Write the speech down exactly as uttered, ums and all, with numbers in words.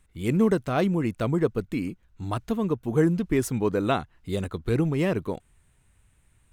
என்னோட தாய்மொழி தமிழ பத்தி மத்தவங்க புகழ்ந்து பேசும்போதெல்லாம் எனக்கு பெருமையா இருக்கும்.